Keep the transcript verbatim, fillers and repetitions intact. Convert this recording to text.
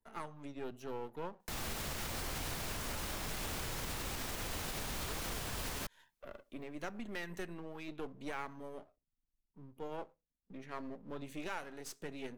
a un videogioco, eh, inevitabilmente noi dobbiamo un po', diciamo, modificare l'esperienza